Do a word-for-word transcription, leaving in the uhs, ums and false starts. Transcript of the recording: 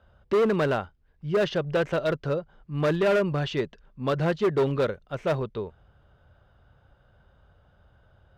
तेनमला या शब्दाचा अर्थ मल्याळम भाषेत मधाचे डोंगर असा होतो.